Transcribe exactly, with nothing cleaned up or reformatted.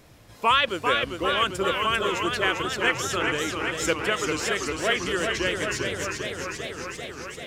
Five of them go on to the finals, which happens next Sunday, September the sixth, right here at Jenkinson.